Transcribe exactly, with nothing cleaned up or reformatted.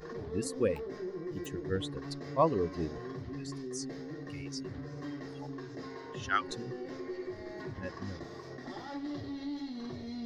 In this way, he traversed a tolerably long distance, gazing, calling, shouting, and met no one.